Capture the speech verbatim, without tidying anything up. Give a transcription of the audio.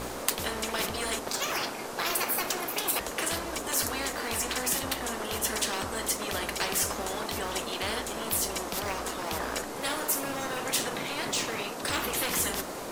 and might be like, Karen, why is that stuck in the freezer? Because I'm this weird crazy person who needs her chocolate to be like ice cold to be able to eat it. It needs to be rock hard. Now let's move on over to the pantry. Coffee Fixin'.